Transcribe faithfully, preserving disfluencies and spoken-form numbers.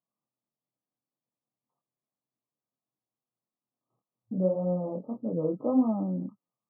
네. 사실 열정은